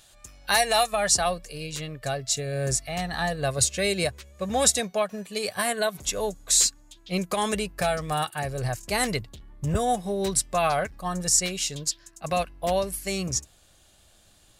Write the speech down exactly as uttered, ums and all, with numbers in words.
I love our South Asian cultures and I love Australia. But most importantly, I love jokes. In Comedy Karma, I will have candid, no holds barred conversations about all things.